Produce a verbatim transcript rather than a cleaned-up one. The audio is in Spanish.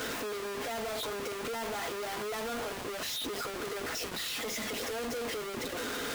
meditaba, contemplaba y hablaba con Dios, dijo Gretchen, el sacerdote que